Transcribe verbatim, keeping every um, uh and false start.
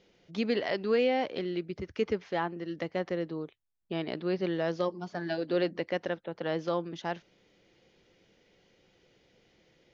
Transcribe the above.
جيب الأدوية اللي بتتكتب في عند الدكاترة دول، يعني أدوية العظام مثلا، لو دول الدكاترة بتوعة العظام مش عارف.